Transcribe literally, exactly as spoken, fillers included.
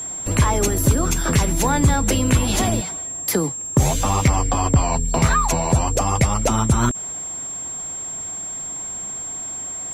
I was you, I'd wanna be me. Hey, two.